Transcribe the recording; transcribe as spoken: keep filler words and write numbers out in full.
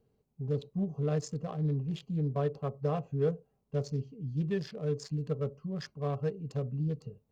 Das Buch leistete einen wichtigen Beitrag dafür, dass sich Jiddisch als Literatursprache etablierte.